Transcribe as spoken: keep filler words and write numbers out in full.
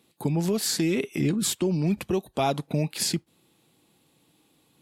como você, eu estou muito preocupado com o que se